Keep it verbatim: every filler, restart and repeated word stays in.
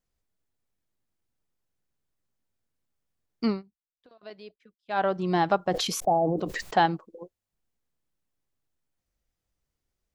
Mm. Tu lo vedi più chiaro di me, vabbè, ci sta, ho avuto più tempo.